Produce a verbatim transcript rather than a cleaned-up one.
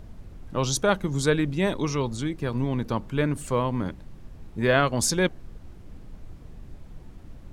Alors j'espère que vous allez bien aujourd'hui, car nous on est en pleine forme. D'ailleurs, on célèbre